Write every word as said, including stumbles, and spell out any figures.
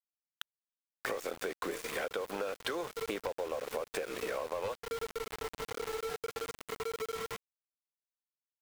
Roedd yn ddigwyddiad ofnadw i bobl orfod delio efo fo.